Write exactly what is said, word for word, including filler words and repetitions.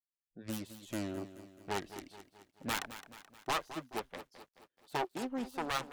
these two races. Now, what's the difference? So Avery Select